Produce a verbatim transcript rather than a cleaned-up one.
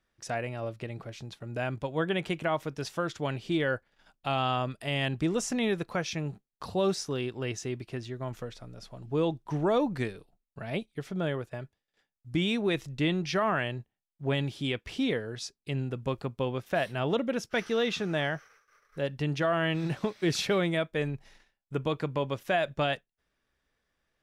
exciting. I love getting questions from them. But we're going to kick it off with this first one here, um, and be listening to the question closely, Lacey, because you're going first on this one. Will Grogu, right? You're familiar with him, be with Din Djarin when he appears in the Book of Boba Fett? Now, a little bit of speculation there that Din Djarin is showing up in the Book of Boba Fett, but